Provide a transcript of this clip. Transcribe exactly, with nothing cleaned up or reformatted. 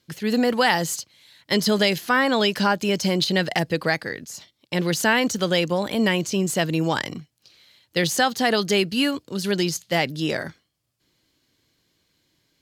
through the Midwest until they finally caught the attention of Epic Records and were signed to the label in nineteen seventy-one. Their self-titled debut was released that year.